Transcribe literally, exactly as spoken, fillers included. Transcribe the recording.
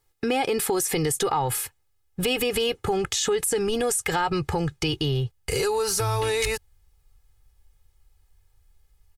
Mehr Infos findest du auf w w w punkt schulze Bindestrich graben punkt de. It was always